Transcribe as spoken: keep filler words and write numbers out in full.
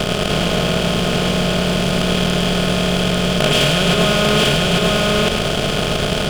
أشهد أن